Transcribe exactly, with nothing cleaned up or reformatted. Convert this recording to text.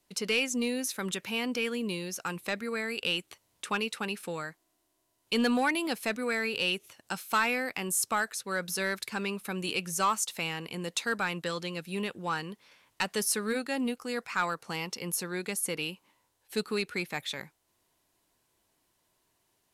Today's news from Japan Daily News on February eighth, twenty twenty-four. In the morning of February eighth, a fire and sparks were observed coming from the exhaust fan in the turbine building of Unit one at the Suruga Nuclear Power Plant in Suruga City, Fukui Prefecture.